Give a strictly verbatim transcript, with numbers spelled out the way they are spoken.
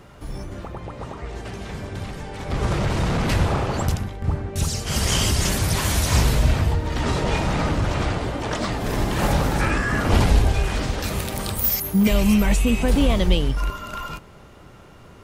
No mercy for the enemy.